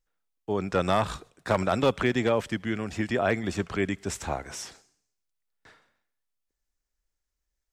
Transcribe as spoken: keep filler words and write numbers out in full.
Und danach kam ein anderer Prediger auf die Bühne und hielt die eigentliche Predigt des Tages.